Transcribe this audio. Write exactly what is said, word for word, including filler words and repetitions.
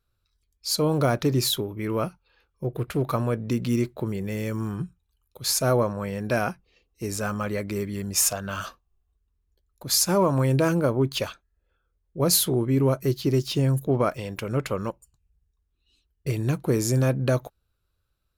so ng'ate lisuubirwa okutuuka mu ddigiri kkumi n'emu ku ssaawa mwenda ez'amalya g'ebyemisana. Ku ssaawa mwenda nga bukya wasuubirwa ekire ky'enkuba entonotono. Ennaku ezinaddako